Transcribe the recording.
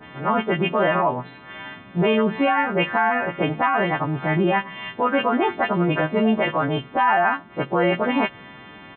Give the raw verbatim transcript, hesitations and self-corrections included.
¿no? Este tipo de robos. Denunciar, dejar sentado en la comisaría, porque con esta comunicación interconectada se puede, por ejemplo,